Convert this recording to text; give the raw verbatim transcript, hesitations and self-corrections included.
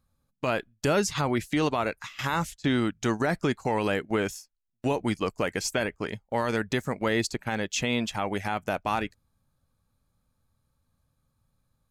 But does how we feel about it have to directly correlate with what we look like aesthetically? Or are there different ways to kind of change how we have that body?